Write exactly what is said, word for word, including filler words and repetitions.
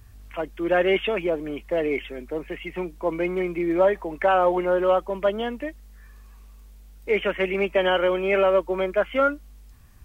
facturar ellos y administrar ellos. Entonces hice un convenio individual con cada uno de los acompañantes. Ellos se limitan a reunir la documentación,